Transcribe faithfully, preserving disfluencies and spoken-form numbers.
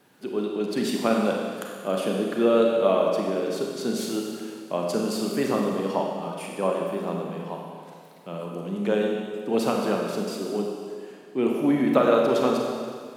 我我最喜欢的呃选的歌呃这个圣圣诗啊、呃、真的是非常的美好啊，曲调也非常的美好，呃我们应该多唱这样的圣诗。我为了呼吁大家多唱